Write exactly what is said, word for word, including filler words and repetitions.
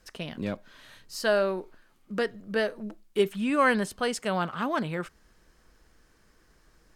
It's canned. Yep. So, but but if you are in this place going, I want to hear